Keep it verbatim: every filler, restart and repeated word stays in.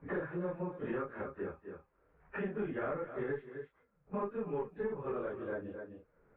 ଏଇଟା ହେଲା ମୋ ପ୍ରିୟ ଖାଦ୍ୟ, କିନ୍ତୁ ୟାର ଟେଷ୍ଟ ମତେ ମୋଟେ ଭଲ ଲାଗିଲାନି।